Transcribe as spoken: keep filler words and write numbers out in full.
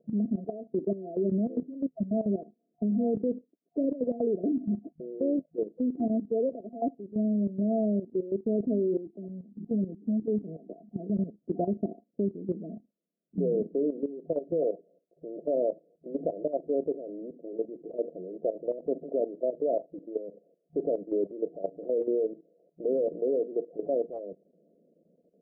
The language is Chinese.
他们很着急的，也没有听不懂内容，然后就待在家里了。就是经常觉得打发时间，有没有比如说可以跟父母倾诉什么的，好像比较少，确实是这样。对，所以就是像这种情况，你长大之后非常离谱的，就不太可能这样。比方说，不管你花多少时间，就感觉这个小时候因为没有没有这个陪伴上。